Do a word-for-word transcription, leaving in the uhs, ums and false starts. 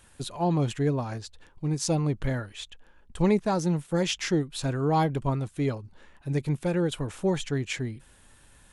was almost realized when it suddenly perished. twenty thousand fresh troops had arrived upon the field, and the Confederates were forced to retreat.